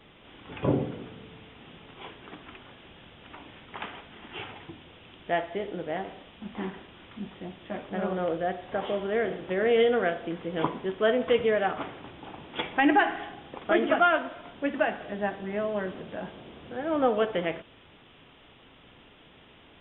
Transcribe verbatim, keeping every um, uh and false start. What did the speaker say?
That's it in the back. Okay. Okay. I don't know, that stuff over there is very interesting to him. Just let him figure it out. Find a bug. Find your bug. Where's the bug? Is that real or is it the... I don't know what the heck.